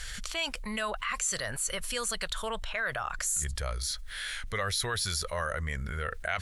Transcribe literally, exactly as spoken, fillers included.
Think no accidents. It feels like a total paradox. It does. But our sources are, I mean, they're